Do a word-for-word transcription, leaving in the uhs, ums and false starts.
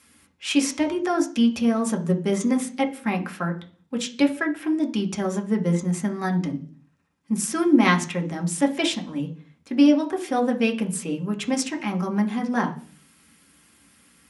She studied those details of the business at Frankfurt which differed from the details of the business in London, and soon mastered them sufficiently to be able to fill the vacancy which Mister Engelman had left.